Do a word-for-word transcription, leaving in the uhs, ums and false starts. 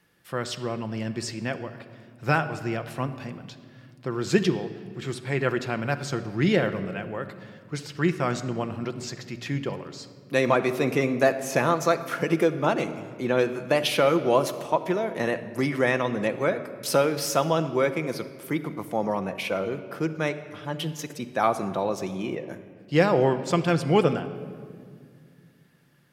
First run on the N B C network. That was the upfront payment. The residual, which was paid every time an episode re-aired on the network, was three thousand one hundred sixty-two dollars. Now you might be thinking, that sounds like pretty good money. You know, that show was popular and it reran on the network, so someone working as a frequent performer on that show could make one hundred sixty thousand dollars a year. Yeah, or sometimes more than that.